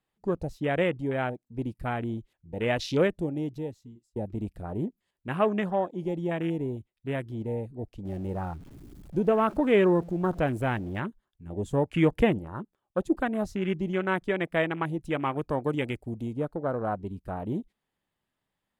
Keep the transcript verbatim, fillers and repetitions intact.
ikuo ta cia redio ya thirikari mbere ya cioetwo nĩ njeci cia thirikari, na hau nĩho igeria rĩrĩ rĩagire gũkinyanĩra. Thutha wa kũgĩrwo kuma Tanzania na gũcokio Kenya, Ochuka nĩ acirithirio na akĩoneka ena mahĩtia ma gũtongoria gĩkundi gĩa kũgarũra thirikari